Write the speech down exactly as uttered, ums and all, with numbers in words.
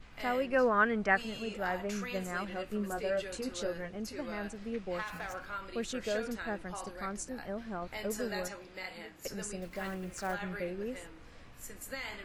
Kelly go on indefinitely driving uh, the now healthy mother of two children into the hands of the abortionist, where she goes in preference to constant ill health, overwork, witnessing of dying and starving babies. Since then,